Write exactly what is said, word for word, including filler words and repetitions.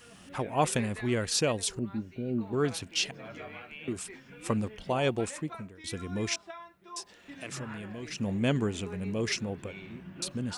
How often have we ourselves heard these very words of challenge and proof from the pliable frequenters of emotion and from the emotional members of an emotional but ministry?